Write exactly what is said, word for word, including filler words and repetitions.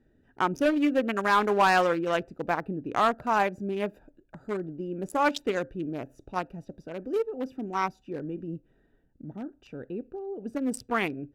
Um, some of you that have been around a while or you like to go back into the archives may have heard the Massage Therapy Myths podcast episode. I believe it was from last year, maybe March or April. It was in the spring.